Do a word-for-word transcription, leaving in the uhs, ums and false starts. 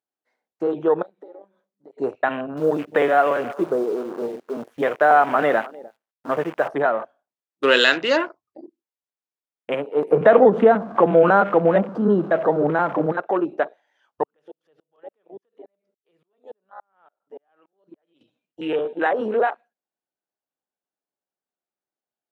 que yo me entero de que están muy pegados en, en, en cierta manera. No sé si te has fijado. ¿Groenlandia? Está Rusia como una, como una esquinita, como una, como una colita, porque se supone que Rusia es dueño de algo de allí. Y la isla